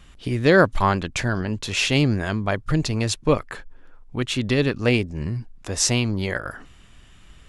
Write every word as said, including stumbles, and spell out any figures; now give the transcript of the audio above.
He thereupon determined to shame them by printing his book, which he did at Leyden the same year.